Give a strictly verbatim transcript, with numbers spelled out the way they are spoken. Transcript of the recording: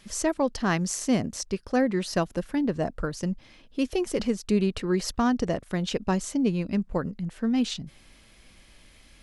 several times since declared yourself the friend of that person, he thinks it his duty to respond to that friendship by sending you important information.